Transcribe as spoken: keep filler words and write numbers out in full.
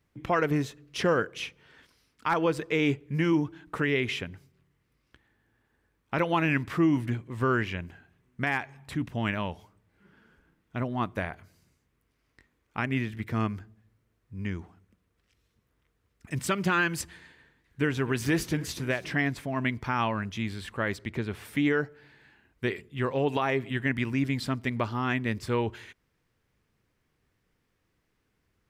part of his church. I was a new creation. I don't want an improved version, Matt two point oh. I don't want that. I needed to become new. And sometimes there's a resistance to that transforming power in Jesus Christ because of fear that your old life, you're going to be leaving something behind. And so